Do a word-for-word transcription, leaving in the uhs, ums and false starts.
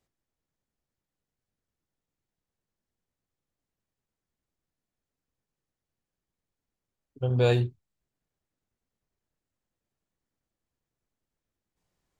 من بعيد.